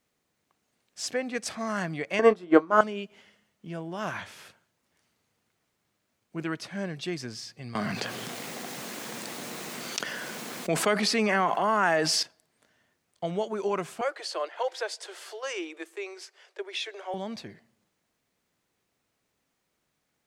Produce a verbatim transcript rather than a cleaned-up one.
Spend your time, your energy, your money, your life with the return of Jesus in mind. Well, focusing our eyes on what we ought to focus on helps us to flee the things that we shouldn't hold on to.